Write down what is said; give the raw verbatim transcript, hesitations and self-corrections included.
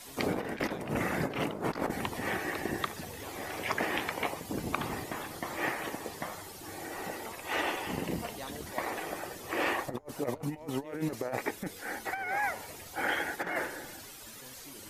I got, I got Moz right in the back.